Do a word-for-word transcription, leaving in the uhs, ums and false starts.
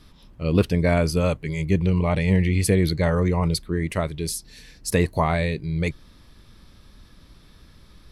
uh, lifting guys up and, and getting them a lot of energy. He said he was a guy early on in his career. He tried to just stay quiet and make